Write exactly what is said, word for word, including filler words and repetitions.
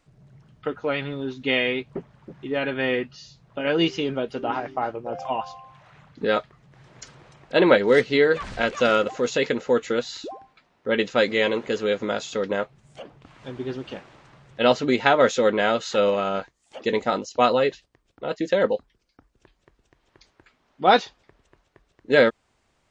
proclaim he was gay, he died of AIDS, but at least he invented the high five, and that's awesome. Yeah. Anyway, we're here at uh, the Forsaken Fortress, ready to fight Ganon, because we have a Master Sword now. And because we can. And also we have our sword now, so uh, getting caught in the spotlight, not too terrible. What? Yeah.